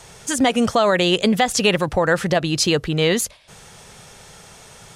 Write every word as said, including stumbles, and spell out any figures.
This is Megan Cloherty, investigative reporter for W T O P News.